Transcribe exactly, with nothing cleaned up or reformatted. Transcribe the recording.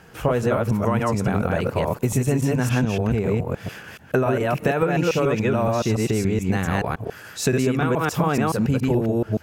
Surprised they're even writing about the Bake Off. It's its international appeal. Like, they're only showing last year's series now. So the amount of times that people